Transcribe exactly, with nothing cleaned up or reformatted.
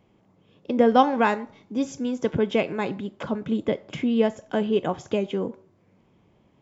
in the long run this means the project might be completed three years ahead of schedule